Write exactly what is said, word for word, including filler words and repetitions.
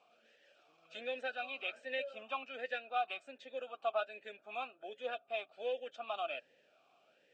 김 검사장이 넥슨의 김정주 회장과 넥슨 측으로부터 받은 금품은 모두 합해 구억 오천만 원에